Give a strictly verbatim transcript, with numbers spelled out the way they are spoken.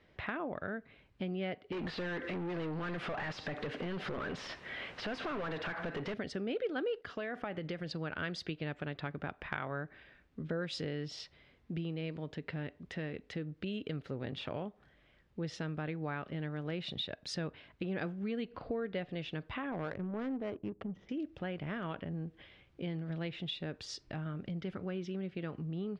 power and yet exert a really wonderful aspect of influence. So that's why I want to talk about the difference. So maybe let me clarify the difference of what I'm speaking of when I talk about power versus being able to to to be influential with somebody while in a relationship. So, you know, a really core definition of power, and one that you can see played out in in relationships um, in different ways, even if you don't mean